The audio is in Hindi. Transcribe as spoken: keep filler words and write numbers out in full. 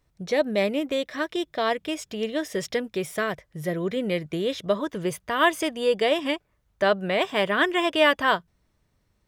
जब मैंने देखा कि कार के स्टीरियो सिस्टम के साथ ज़रूरी निर्देश बहुत विस्तार से दिए गए हैं तब मैं हैरान रह गया था।